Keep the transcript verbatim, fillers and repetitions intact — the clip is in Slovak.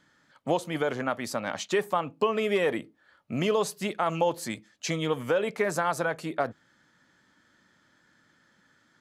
V ôsmom verši napísané: A Štefan plný viery, milosti a moci činil veľké zázraky a